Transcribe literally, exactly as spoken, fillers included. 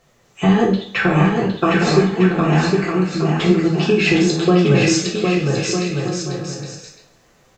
Add track Oxford Diplomat to Lakeisha's playlist.